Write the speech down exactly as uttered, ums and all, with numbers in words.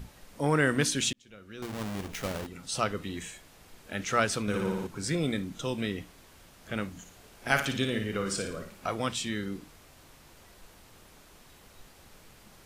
owner, Mister Shichida, really wanted me to try, you know, saga beef and try some of their local cuisine, and told me, kind of, after dinner, he'd always say, like, I want you